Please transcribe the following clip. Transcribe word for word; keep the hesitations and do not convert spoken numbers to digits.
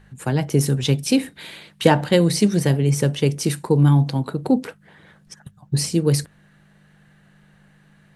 Voilà tes objectifs. Puis après aussi, vous avez les objectifs communs en tant que couple. Aussi, où est-ce